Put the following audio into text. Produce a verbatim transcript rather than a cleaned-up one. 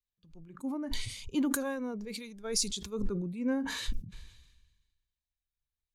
публикуване и до края на две хиляди двадесет и четвърта година